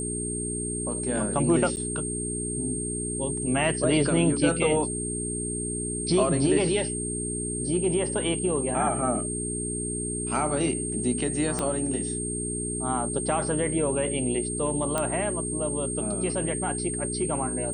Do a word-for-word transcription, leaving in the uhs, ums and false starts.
और क्या कंप्यूटर और मैथ्स रीजनिंग जीके जी जीके जीएस जीके जीएस तो एक ही हो गया। हाँ हाँ हाँ भाई जीके जीएस और इंग्लिश। हाँ तो चार सब्जेक्ट ही हो गए। इंग्लिश तो मतलब है मतलब तो किस सब्जेक्ट में अच्छी अच्छी कमांड है?